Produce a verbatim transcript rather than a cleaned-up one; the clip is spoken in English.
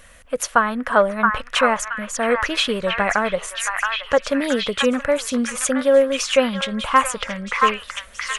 Its fine color and picturesqueness are appreciated by artists, but to me the juniper seems a singularly strange and taciturn tree.